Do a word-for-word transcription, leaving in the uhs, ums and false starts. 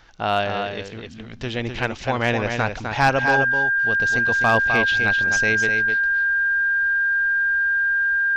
Uh, if, if, if there's any if kind of formatting that's not compatible, compatible with the single file page, it's not going to save it.